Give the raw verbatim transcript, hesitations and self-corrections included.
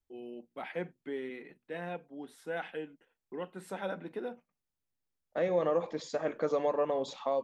وبحب الدهب والساحل. رحت الساحل قبل كده؟ ايوه، انا رحت الساحل كذا مره انا واصحابي.